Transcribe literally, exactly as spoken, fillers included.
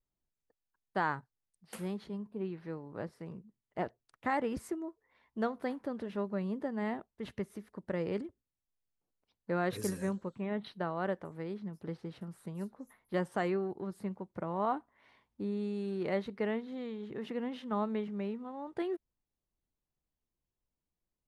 Tá. Gente, é incrível. Assim, é caríssimo. Não tem tanto jogo ainda, né? Específico pra ele. Eu acho que Pois ele veio é. um pouquinho antes da hora, talvez, no PlayStation cinco. Já saiu o cinco Pro. E as grandes, os grandes nomes mesmo não tem.